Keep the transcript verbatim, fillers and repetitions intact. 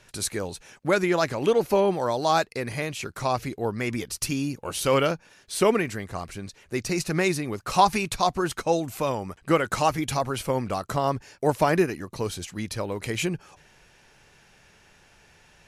to skills. Whether you like a little foam or a lot, enhance your coffee, or maybe it's tea or soda. So many drink options. They taste amazing with Coffee Toppers Cold Foam. Go to coffee toppers foam dot com or find it at your closest retail location.